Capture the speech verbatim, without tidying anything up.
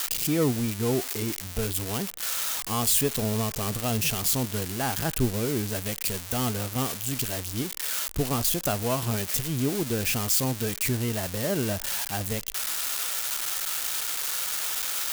Here We Go et Besoin. Ensuite, on entendra une chanson de La Ratoureuse avec Dans le rang du gravier, pour ensuite avoir un trio de chansons de Curé Labelle avec